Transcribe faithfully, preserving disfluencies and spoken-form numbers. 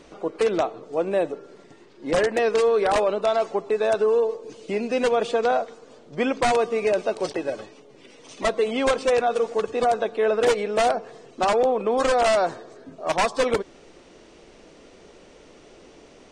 ಕೊಟ್ಟಿಲ್ಲ. ಒಂದನೇದು. ಎರಡನೇದು, ಯಾವ ಅನುದಾನ ಕೊಟ್ಟಿದೆ ಅದು ಹಿಂದಿನ ವರ್ಷದ ಬಿಲ್ ಪಾವತಿಗೆ ಅಂತ ಕೊಟ್ಟಿದ್ದಾರೆ. ಮತ್ತೆ ಈ ವರ್ಷ ಏನಾದರೂ ಕೊಡ್ತೀರಾ ಅಂತ ಕೇಳಿದ್ರೆ ಇಲ್ಲ, ನಾವು ನೂರ ಹಾಸ್ಟೆಲ್ಗೆ